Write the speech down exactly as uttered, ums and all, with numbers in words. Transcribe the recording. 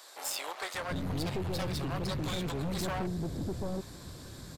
Si vous pétez Walikum, salut, vous savez son nom, vous êtes poli, beaucoup de questions.